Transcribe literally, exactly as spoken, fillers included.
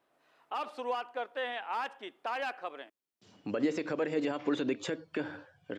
अब शुरुआत करते हैं आज की ताजा खबरें। बलिया से खबर है, जहां पुलिस अधीक्षक